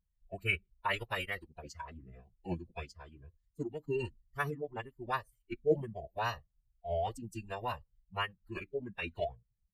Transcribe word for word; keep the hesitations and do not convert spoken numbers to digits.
โอเคไปก็ไปได้แต่กูไปช้าอยู่แล้วเออกูไปช้าอยู่แล้วสรุปก็คือถ้าให้รวบรัดก็คือว่าไอ้โป้งมันบอกว่าอ๋อจริงๆแล้วว่ามันคือไอ้โป้งมันไปก่อน